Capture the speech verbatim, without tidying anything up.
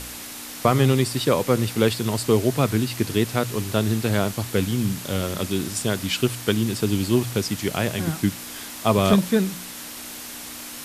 Ich war mir nur nicht sicher, ob er nicht vielleicht in Osteuropa billig gedreht hat und dann hinterher einfach Berlin, äh, also es ist ja, die Schrift Berlin ist ja sowieso per C G I eingefügt, ja. aber... Für, für,